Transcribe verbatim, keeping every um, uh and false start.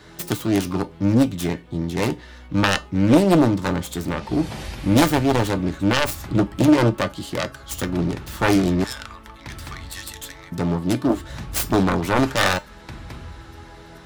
stosujesz go nigdzie indziej, ma minimum dwanaście znaków, nie zawiera żadnych nazw lub imion takich jak szczególnie Twoje imię, Twoich dzieci czy domowników, współmałżonka,